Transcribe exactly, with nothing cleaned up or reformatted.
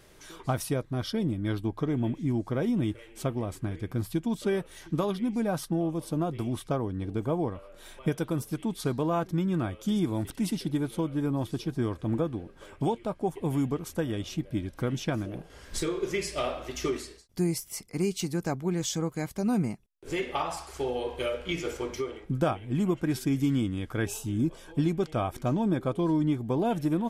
А все отношения между Крымом и Украиной, согласно этой Конституции, должны были основываться на двусторонних договорах. Эта Конституция была отменена Киевом в тысяча девятьсот девяносто четвёртом году. Вот таков выбор, стоящий перед крымчанами. То есть речь идет о более широкой автономии? Да, либо присоединение к России, либо та автономия, которая у них была в девяносто